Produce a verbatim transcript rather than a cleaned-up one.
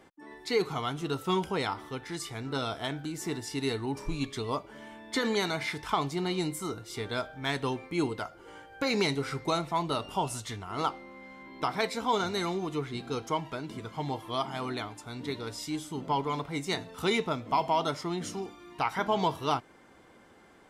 这款玩具的分绘啊和之前的 M B C 的系列如出一辙。正面呢是烫金的印字，写着 Medal Build， 背面就是官方的 P O S 指南了。打开之后呢，内容物就是一个装本体的泡沫盒，还有两层这个吸塑包装的配件和一本薄薄的说明书。打开泡沫盒啊，